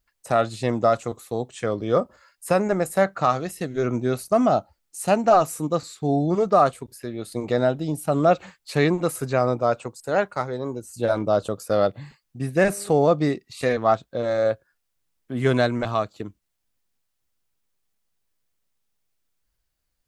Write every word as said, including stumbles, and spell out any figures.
Tercihim daha çok soğuk çay oluyor. Sen de mesela kahve seviyorum diyorsun ama sen de aslında soğuğunu daha çok seviyorsun. Genelde insanlar çayın da sıcağını daha çok sever, kahvenin de sıcağını daha çok sever. Bizde soğuğa bir şey var, e, yönelme hakim.